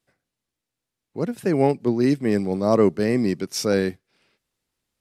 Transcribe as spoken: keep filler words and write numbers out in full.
what if they won't believe me and will not obey me, but say,